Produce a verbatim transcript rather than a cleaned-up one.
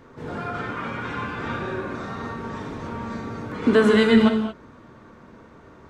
Does it even look